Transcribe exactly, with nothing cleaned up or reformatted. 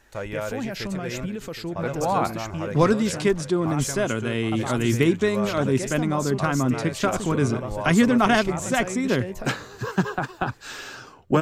Der vorher schon mal Spiele verschoben hat, das größte Spiel. What are these kids doing instead? Are they are they vaping? Are they spending all their time on TikTok? What is it? I hear they're not having sex either.